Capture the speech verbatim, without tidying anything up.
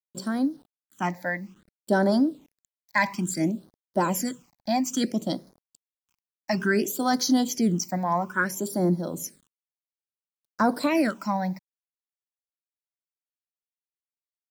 Tyne, Thetford, Dunning, Atkinson, Bassett, and Stapleton. A great selection of students from all across the Sandhills. Our coyote calling